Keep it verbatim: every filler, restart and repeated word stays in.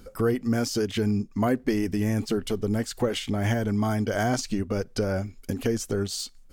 great message and might be the answer to the next question I had in mind to ask you. But uh, in case there's